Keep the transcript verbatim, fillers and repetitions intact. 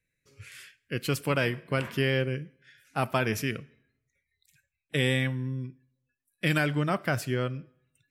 hechos por ahí, cualquier aparecido. Eh, en alguna ocasión